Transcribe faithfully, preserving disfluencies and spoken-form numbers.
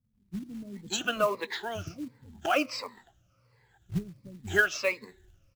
Even though the truth bites them, here's Satan.